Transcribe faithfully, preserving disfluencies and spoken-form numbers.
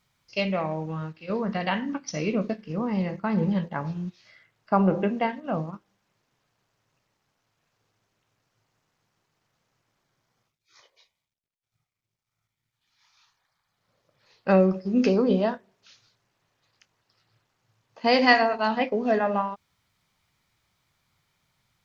scandal mà kiểu người ta đánh bác sĩ rồi các kiểu, hay là có những hành động không được đứng đắn rồi á. Ừ, cũng kiểu vậy á. Thế thế tao, tao thấy cũng hơi lo lo.